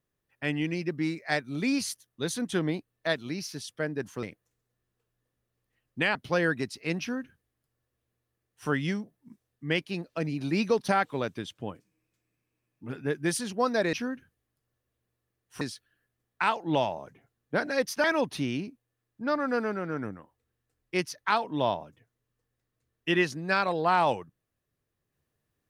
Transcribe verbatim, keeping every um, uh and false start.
and you need to be at least, listen to me, at least suspended for the game. Now, a player gets injured for you making an illegal tackle at this point. This is one that injured is outlawed. It's penalty. No, no, no, no, no, no, no, no. It's outlawed. It is not allowed.